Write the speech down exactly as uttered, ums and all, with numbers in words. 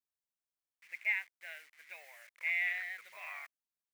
The cast does the door and the bar.